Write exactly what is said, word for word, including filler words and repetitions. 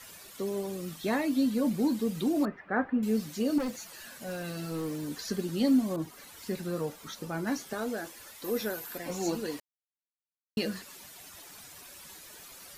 то я ее буду думать, как ее сделать э, современную сервировку, чтобы она стала тоже красивой. Вот.